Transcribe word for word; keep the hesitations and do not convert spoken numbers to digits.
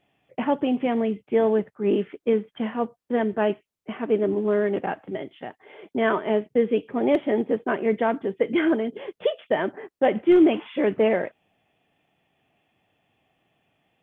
helping families deal with grief is to help them by having them learn about dementia. Now, as busy clinicians, it's not your job to sit down and teach them, but do make sure they're